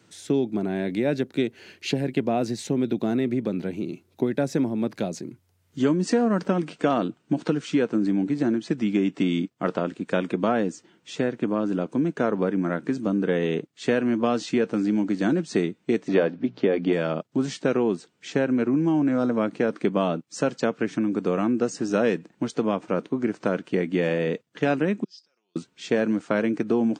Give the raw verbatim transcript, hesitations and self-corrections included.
सोग मनाया गया, जबकि शहर के बाज़ हिस्सों में दुकानें भी बंद रहीं। कोयटा से मोहम्मद काजिम। यौम से और हड़ताल की काल मुख्तलिफ शिया तंजीमों की जानिब से दी गई थी। हड़ताल की काल के बायस शहर के बाज़ इलाकों में कारोबारी मराकज बंद रहे। शहर में बाज़ शिया तंजीमों की जानिब से एहतजाज भी किया गया। गुज़िश्ता रोज शहर में रूनमा होने वाले वाक़यात के बाद सर्च ऑपरेशनों के दौरान दस से जायद मुश्तबा अफराद को गिरफ्तार किया गया है। ख्याल रहे गुज़िश्ता रोज शहर में फायरिंग के दो